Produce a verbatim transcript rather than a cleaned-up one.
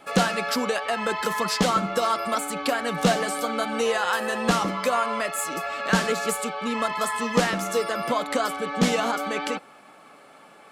Deine Crew, der Inbegriff von Standard. Massi keine Welle, sondern eher einen Abgang. Metzi, ehrlich, es tut niemand, was du rappst. Seht ein Podcast mit mir, hat mir Klick.